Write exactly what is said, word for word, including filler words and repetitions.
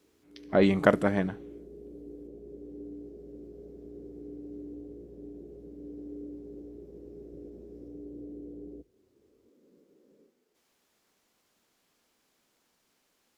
ahí en Cartagena.